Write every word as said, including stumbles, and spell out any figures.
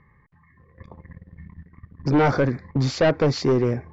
знахарь десятая серия.